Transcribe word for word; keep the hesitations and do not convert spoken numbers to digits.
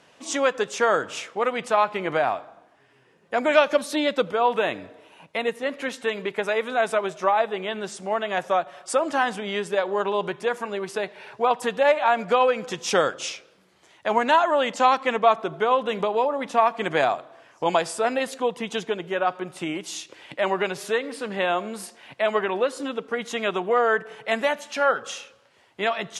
you at the church. What are we talking about? I'm going to come see you at the building. And it's interesting because I, even as I was driving in this morning, I thought, sometimes we use that word a little bit differently. We say, well, today I'm going to church. And we're not really talking about the building, but what are we talking about? Well, my Sunday school teacher's going to get up and teach, and we're going to sing some hymns, and we're going to listen to the preaching of the Word, and that's church. You know, and